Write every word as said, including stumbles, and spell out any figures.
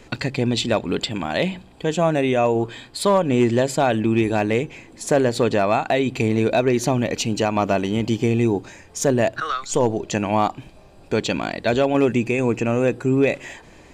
အခက်အခဲမရှိတော့ဘူးလို့ထင်ပါတယ်ထွဲချောင်းနေရာကိုစော့နေလက်စလူတွေကလည်းဆက်လက်စော့ကြပါအဲ့ဒီဂိမ်းလေးကို upgrade စောင့်တဲ့အချိန်ကြာမှသာလည်းဒီဂိမ်းလေးကိုဆက်လက်စော့ဖို့ကျွန်တော်ကပြောချင်ပါတယ်ဒါကြောင့်မလို့ဒီဂိမ်းကိုကျွန်တော်တို့ရဲ့ group ရဲ့